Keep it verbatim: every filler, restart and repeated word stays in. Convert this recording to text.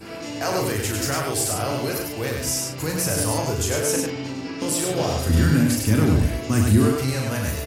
Elevate your travel style with Quince. Quince has all the jet set you'll want for your next getaway, like European linen,